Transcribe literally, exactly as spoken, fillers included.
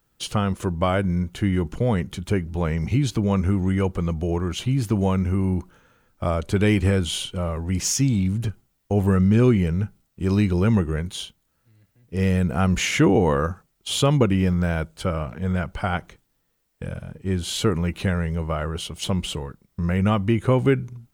It's time for Biden, to your point, to take blame. He's the one who reopened the borders. He's the one who, uh, to date, has uh, received over a million illegal immigrants. Mm-hmm. And I'm sure somebody in that uh, in that pack uh, is certainly carrying a virus of some sort. It may not be COVID.